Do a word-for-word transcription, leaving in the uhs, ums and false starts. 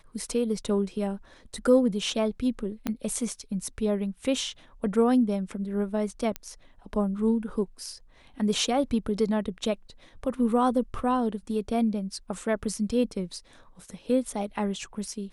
whose tale is told here, to go with the Shell people and assist in spearing fish or drawing them from the river's depths upon rude hooks. And the Shell people did not object, but were rather proud of the attendance of representatives of the hillside aristocracy